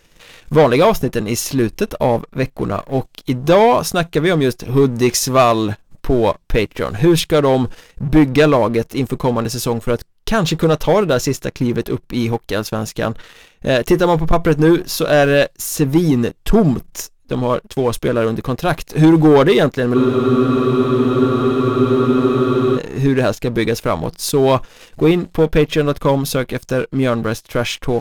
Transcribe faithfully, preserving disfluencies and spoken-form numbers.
vanliga avsnitten i slutet av veckorna. Och idag snackar vi om just Hudiksvall på Patreon. Hur ska de bygga laget inför kommande säsong för att kanske kunna ta det där sista klivet upp i Hockeyallsvenskan? Eh, tittar man på pappret nu så är det svintomt. De har två spelare under kontrakt. Hur går det egentligen med hur det här ska byggas framåt? Så gå in på patreon dot com, sök efter Mjölnbergs Trash Talk